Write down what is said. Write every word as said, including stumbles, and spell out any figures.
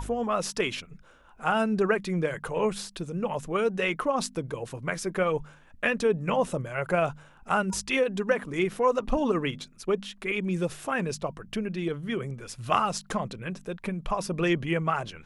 former station, and directing their course to the northward, they crossed the Gulf of Mexico, entered North America, and steered directly for the polar regions, which gave me the finest opportunity of viewing this vast continent that can possibly be imagined.